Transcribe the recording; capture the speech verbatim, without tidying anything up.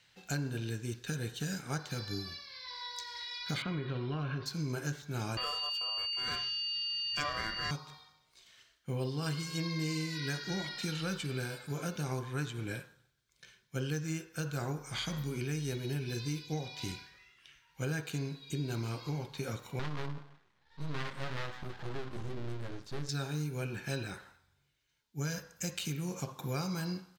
أن الذي ترك عتب فحمد الله ثم أثنى عليه فوالله إني لأعطي الرجل وأدع الرجل والذي أدع أحب إلي من الذي أعطي ولكن إنما أعطي أقواما لما أرى في قلوبهم من الجزع والهلع وأكلوا أقواما